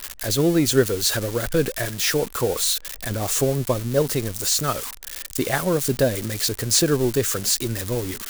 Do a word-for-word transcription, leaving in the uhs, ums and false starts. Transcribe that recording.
As all these rivers have a rapid and short course and are formed by the melting of the snow, the hour of the day makes a considerable difference in their volume.